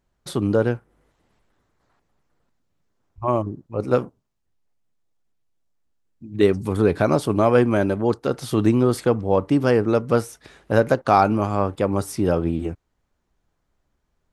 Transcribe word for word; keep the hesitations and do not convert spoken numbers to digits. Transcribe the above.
सुंदर है। हाँ मतलब देव वो देखा ना, सुना भाई मैंने, वो उतना तो सुनेंगे उसका बहुत ही भाई, मतलब बस ऐसा था कान में, हाँ क्या मस्त चीज आ गई है।